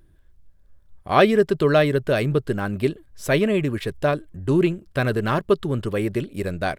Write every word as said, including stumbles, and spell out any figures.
ஆயிரத்து தொள்ளாயிரத்து ஐம்பத்து நான்கில் சயனைடு விஷத்தால் டூரிங் தனது நாற்பத்து ஒன்று வயதில் இறந்தார்.